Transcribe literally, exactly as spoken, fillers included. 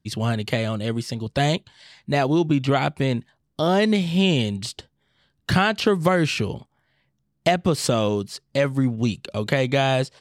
He's one hundred K on every single thing. Now, we'll be dropping unhinged, controversial episodes every week. Okay, guys?